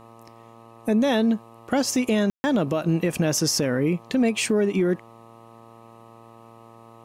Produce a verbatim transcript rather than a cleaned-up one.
And then, press the antenna button if necessary to make sure that you are